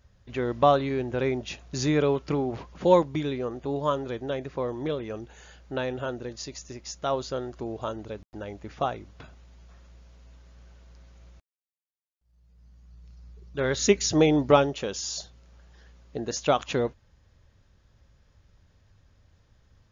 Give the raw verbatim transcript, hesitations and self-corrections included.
Your value in the range zero through four billion two hundred ninety-four million nine hundred sixty-six thousand two hundred ninety-five. There are six main branches in the structure of